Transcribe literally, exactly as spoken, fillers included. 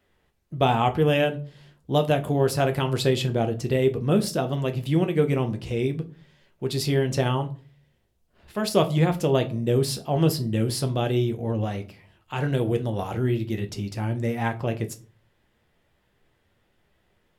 by Opryland. Love that course. Had a conversation about it today. But most of them, like if you want to go get on McCabe, which is here in town, first off, you have to like know, almost know somebody or like, I don't know, win the lottery to get a tee time. They act like it's